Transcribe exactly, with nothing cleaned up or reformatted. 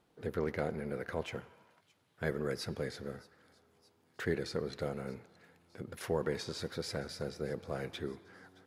they've really gotten into the culture. I even read someplace of a treatise that was done on the four bases of success as they apply to